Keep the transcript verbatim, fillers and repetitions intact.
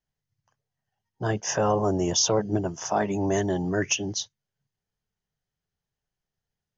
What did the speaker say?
Night fell, and the assortment of fighting men and merchants